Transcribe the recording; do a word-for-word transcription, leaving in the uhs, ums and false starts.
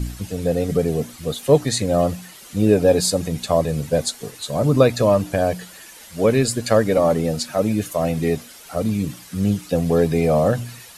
something that anybody was focusing on, neither that is something taught in the vet school. So I would like to unpack, what is the target audience? How do you find it? How do you meet them where they are?